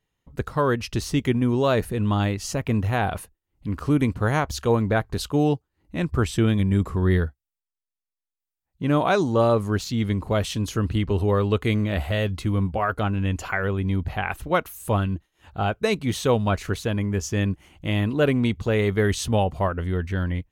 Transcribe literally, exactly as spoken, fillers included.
the courage to seek a new life in my second half, including perhaps going back to school and pursuing a new career. You know, I love receiving questions from people who are looking ahead to embark on an entirely new path. What fun. Uh, thank you so much for sending this in and letting me play a very small part of your journey.